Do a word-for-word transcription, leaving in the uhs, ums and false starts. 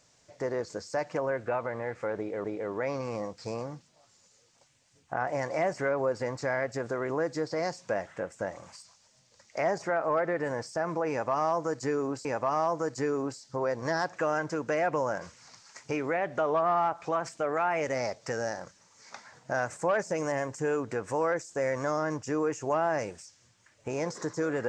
as the secular governor for the, the Iranian king. Uh, and Ezra was in charge of the religious aspect of things. Ezra ordered an assembly of all the Jews, of all the Jews who had not gone to Babylon. He read the law plus the Riot Act to them, uh, forcing them to divorce their non-Jewish wives. He instituted